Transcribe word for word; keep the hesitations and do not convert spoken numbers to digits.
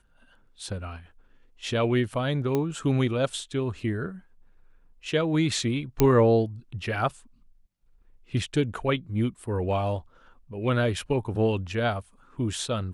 said I. "Shall we find those whom we left still here? Shall we see poor old Jaff?" He stood quite mute for a while, but when I spoke of old Jaff, whose son